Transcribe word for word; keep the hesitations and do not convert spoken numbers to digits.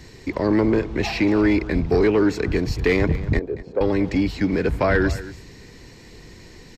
The armament, machinery, and boilers against damp and installing dehumidifiers.